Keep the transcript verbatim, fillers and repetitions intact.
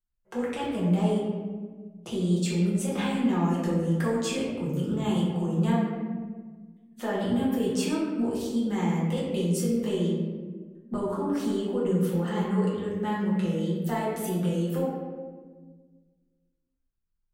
Podcast gần đây thì chúng mình rất hay nói tới câu chuyện của những ngày cuối năm. Vào những năm về trước, mỗi khi mà Tết đến xuân về, bầu không khí của đường phố Hà Nội luôn mang một cái vibe gì đấy vô